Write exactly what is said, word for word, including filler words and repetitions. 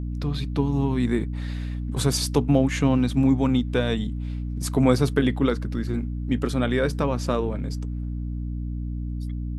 todo así todo y de, o sea, es stop motion, es muy bonita y es como esas películas que tú dices, mi personalidad está basado en esto.